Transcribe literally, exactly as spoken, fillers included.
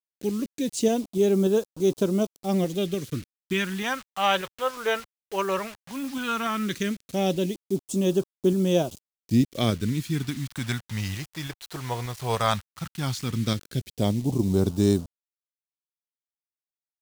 kulluk geçen yerime getirmek aňyrda dursun. Berilen aýlyklar bilen olaryň gün güzeranyny hem kadaly üçin edip bilmeýär. Diýip adam eferde üýtgedilip meýlik dilip tutulmagyny soran kırk ýaşlaryndaky kapitan gurrun berdi.